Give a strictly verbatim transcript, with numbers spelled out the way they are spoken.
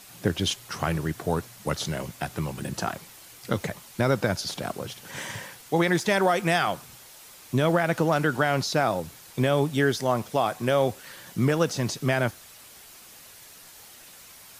They're just trying to report what's known at the moment in time. Okay, now that that's established. What we understand right now, no radical underground cell, no years-long plot, no militant manifesto